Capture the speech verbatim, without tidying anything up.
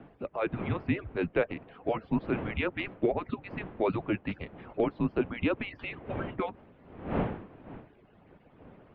आज दुनिया से मिलता है और सोशल मीडिया पे बहुत लोग इसे फॉलो करते हैं और सोशल मीडिया पे इसे पॉइंट ऑफ